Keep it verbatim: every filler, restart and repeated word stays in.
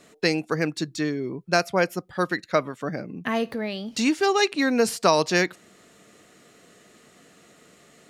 thing for him to do. That's why it's the perfect cover for him. I agree. Do you feel like you're nostalgic